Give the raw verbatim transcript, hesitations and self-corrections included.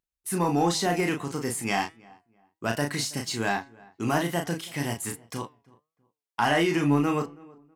いつも申し上げることですが、私たちは生まれた時からずっと、あらゆる物事、